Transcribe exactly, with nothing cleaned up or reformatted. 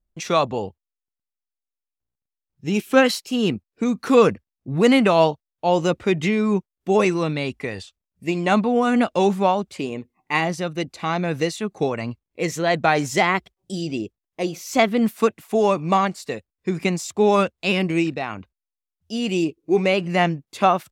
trouble. The first team who could win it all are the Purdue Boilermakers. The number one overall team, as of the time of this recording, is led by Zach Edey, a seven foot four monster who can score and rebound. Edey will make them tough